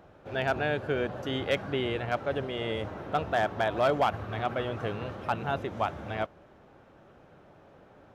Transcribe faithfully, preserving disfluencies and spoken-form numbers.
นะครับนั่นก็คือ จี เอ็กซ์ ดี นะครับก็จะมีตั้งแต่แปดร้อยวัตต์นะครับไปจนถึง หนึ่งพันห้าสิบ วัตต์นะครับ